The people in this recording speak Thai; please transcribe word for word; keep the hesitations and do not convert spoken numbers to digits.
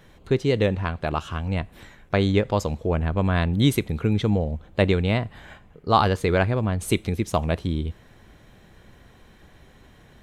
เพื่อที่จะเดินทางแต่ละครั้งเนี่ยไปเยอะพอสมควรนะครับประมาณยี่สิบถึงครึ่งชั่วโมงแต่เดี๋ยวนี้เราอาจจะเสียเวลาแค่ประมาณสิบถึงสิบสองนาที